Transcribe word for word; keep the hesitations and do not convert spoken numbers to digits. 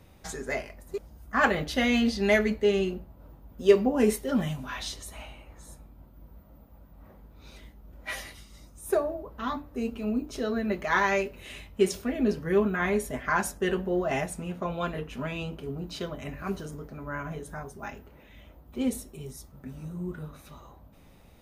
his ass. I done changed and everything. Your boy still ain't washed his ass. So I'm thinking we chilling. The guy, his friend is real nice and hospitable, asked me if I want a drink, and we chilling. And I'm just looking around his house like, this is beautiful.